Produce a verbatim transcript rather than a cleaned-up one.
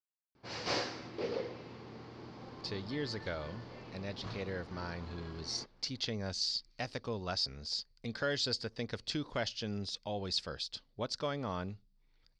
So years ago, an educator of mine who was teaching us ethical lessons encouraged us to think of two questions always first. What's going on?